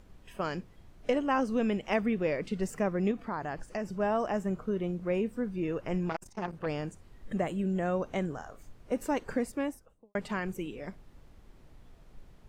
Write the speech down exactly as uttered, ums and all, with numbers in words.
fun. It allows women everywhere to discover new products, as well as including rave review and must-have brands that you know and love. It's like Christmas four times a year.